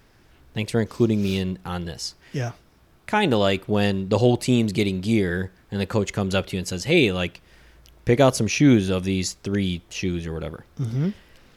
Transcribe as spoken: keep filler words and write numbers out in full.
Thanks for including me in on this. Yeah. Kind of like when the whole team's getting gear and the coach comes up to you and says, hey, like, pick out some shoes of these three shoes or whatever. Mm-hmm.